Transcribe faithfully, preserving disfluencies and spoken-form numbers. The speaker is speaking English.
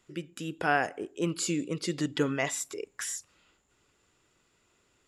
a bit deeper into into the domestics.